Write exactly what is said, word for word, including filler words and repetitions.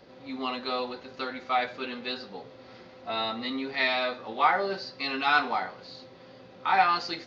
you want to go with the thirty-five foot invisible. Um, then you have a wireless and a non-wireless. I honestly